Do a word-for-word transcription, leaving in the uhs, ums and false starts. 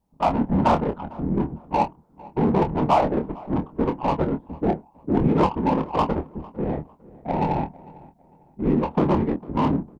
나는 인간의 가장 이유부터 너도 나에 대해서 그대로 파악을 했었고 오히려 그거를 파악을 했을 때 어, 이게 역설적이겠지만